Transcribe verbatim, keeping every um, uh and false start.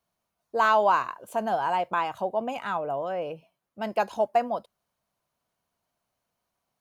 เราอะเสนออะไรไปเขาก็ไม่เอาแล้วเว้ยมันกระทบไปหมด